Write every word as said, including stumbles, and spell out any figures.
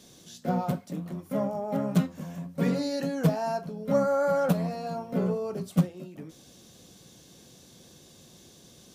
start to conform, bitter at the world and what it's made of.